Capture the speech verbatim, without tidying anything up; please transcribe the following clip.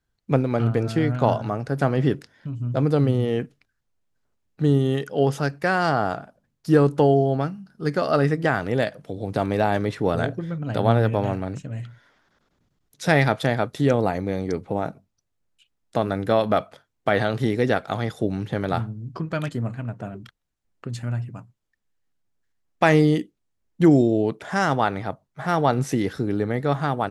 มันมัอ่นเป็นชื่อเกาะามั้งถ้าจำไม่ผิดอืมฮึแล้วมันจะมีอืมฮึมีโอซาก้าเกียวโตมั้งแล้วก็อะไรสักอย่างนี่แหละผมคงจำไม่ได้ไม่ชัวร์โอ้แล้วคุณไปมาหลายเมืแต่ว่าน่าจะองเลยนะประมาณนั้นใช่ไหมใช่ครับใช่ครับเที่ยวหลายเมืองอยู่เพราะว่าตอนนั้นก็แบบไปทั้งทีก็อยากเอาให้คุ้มใช่ไหมล่ะ อืมคุณไปมากี่วันครับนะตอนนั้นคุณใช้เวลากี่วันไปอยู่ห้าวันครับห้าวันสี่คืนหรือไม่ก็ห้าวัน